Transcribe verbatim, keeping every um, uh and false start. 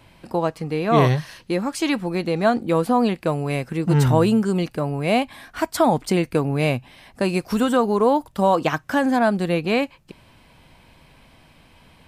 것 같은데요. 예. 예, 확실히 보게 되면 여성일 경우에 그리고 음. 저임금일 경우에 하청업체일 경우에 그러니까 이게 구조적으로 더 약한 사람들에게